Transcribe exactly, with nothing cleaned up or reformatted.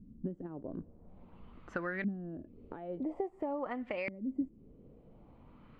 this album. So we're gonna, I... This is so unfair. This is